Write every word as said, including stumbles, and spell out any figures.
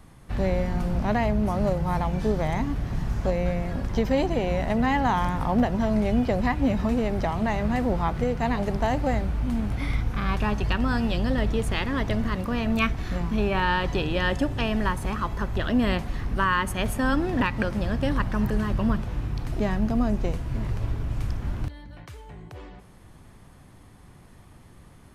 Thì ở đây mọi người hòa đồng vui vẻ. Thì chi phí thì em thấy là ổn định hơn những trường khác nhiều, khi em chọn đây em thấy phù hợp với khả năng kinh tế của em. À, rồi chị cảm ơn những cái lời chia sẻ rất là chân thành của em nha. Yeah. Thì uh, chị uh, chúc em là sẽ học thật giỏi nghề và sẽ sớm đạt được những cái kế hoạch trong tương lai của mình. Dạ, yeah, em cảm ơn chị.